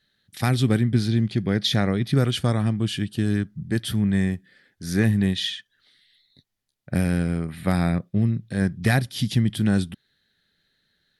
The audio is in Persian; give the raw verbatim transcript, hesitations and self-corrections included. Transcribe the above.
فرض رو بر این بذاریم که باید شرایطی براش فراهم باشه که بتونه ذهنش و اون درکی که میتونه از